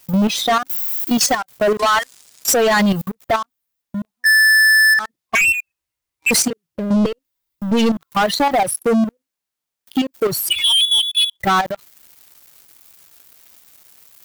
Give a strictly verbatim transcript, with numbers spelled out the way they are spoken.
Mishra, Isha Talwar, Sayani Gupta, Bhim Harshraj Kundu, Kirti